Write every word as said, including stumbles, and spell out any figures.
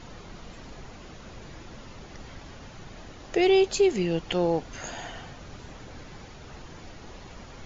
перейти в ютуб